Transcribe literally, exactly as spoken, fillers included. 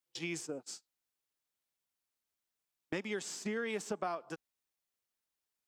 Jesus. Maybe you're serious about